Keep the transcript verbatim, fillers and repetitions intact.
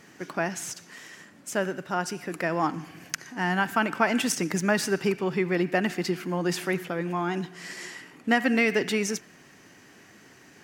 request so that the party could go on. And I find it quite interesting because most of the people who really benefited from all this free-flowing wine never knew that Jesus